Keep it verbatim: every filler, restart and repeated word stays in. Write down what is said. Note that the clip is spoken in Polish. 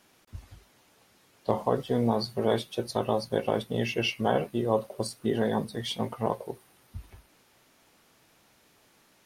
"Dochodził nas wreszcie coraz wyraźniejszy szmer i odgłos zbliżających się kroków."